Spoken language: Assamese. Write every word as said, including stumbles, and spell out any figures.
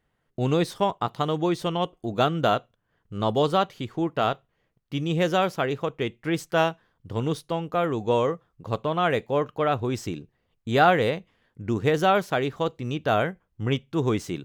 ঊনৈছশ আঠানব্বৈ চনত উগাণ্ডাত নৱজাত শিশুৰ তাত তিনি হাজাৰ চাৰিশ তেত্ৰিশ টা ধনুষ্টংকাৰ ৰোগৰ ঘটনা ৰেকৰ্ড কৰা হৈছিল, ইয়াৰে দুহেজাৰ চাৰিশ তিনি টাৰ মৃত্যু হৈছিল।